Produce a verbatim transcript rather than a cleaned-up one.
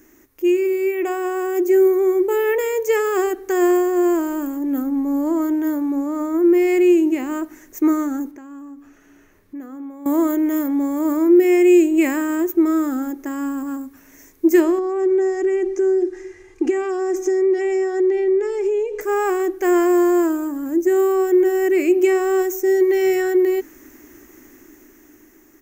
कीड़ा जू बन जाता, नमो नमो मेरी ग्यास माता, नमो नमो मेरी ग्यास माता। जो नर तू ग्यास नयन नहीं खाता, जो नर ग्यास नयन